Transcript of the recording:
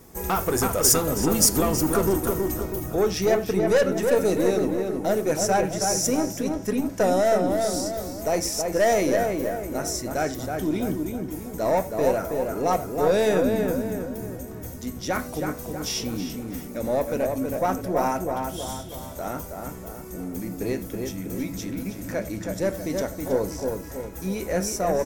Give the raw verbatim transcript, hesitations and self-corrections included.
Apresentação, Apresentação Luiz Cláudio Canuto. Hoje é primeiro de fevereiro, aniversário de cento e trinta anos da estreia na cidade de Turim da ópera La Bohème de Giacomo Puccini. É uma ópera em quatro atos, tá? Um libreto de Luigi Licca e Giuseppe Giacosa. E essa